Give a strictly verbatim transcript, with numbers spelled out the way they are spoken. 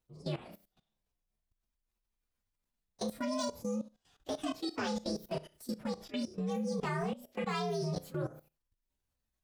Europe. In twenty nineteen, the country fined Facebook two point three million dollars for violating its rules.